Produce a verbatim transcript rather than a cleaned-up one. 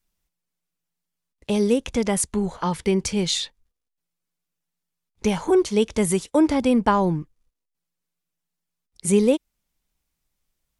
Er legte das Buch auf den Tisch. Der Hund legte sich unter den Baum. Sie legte